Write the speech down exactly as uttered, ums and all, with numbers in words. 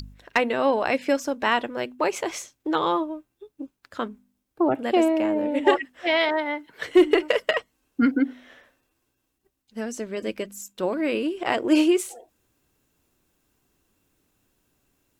I know. I feel so bad. I'm like, Moises, no. Come. Let us gather. That was a really good story, at least.